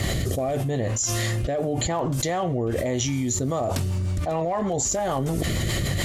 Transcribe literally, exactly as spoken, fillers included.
five minutes that will count downward as you use them up. An alarm will sound